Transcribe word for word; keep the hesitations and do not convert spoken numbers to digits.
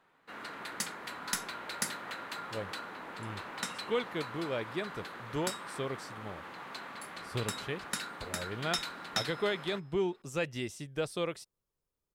Сколько было агентов до сорок седьмого? сорок шесть. Правильно. А какой агент был за десять до сорок седьмого?